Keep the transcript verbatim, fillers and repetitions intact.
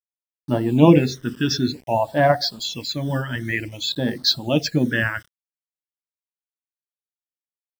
Now you notice that this is off axis, so somewhere I made a mistake. So let's go back